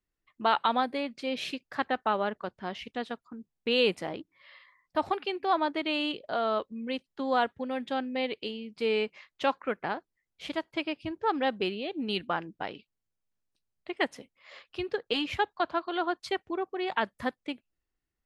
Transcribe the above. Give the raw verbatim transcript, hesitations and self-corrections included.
বা আমাদের যে শিক্ষাটা পাওয়ার কথা সেটা যখন পেয়ে যাই, তখন কিন্তু আমাদের এই আহ, মৃত্যু আর পুনর্জন্মের এই যে চক্রটা, সেটার থেকে কিন্তু আমরা বেরিয়ে নির্বাণ পাই। ঠিক আছে? কিন্তু এই সব কথাগুলো হচ্ছে পুরোপুরি আধ্যাত্মিক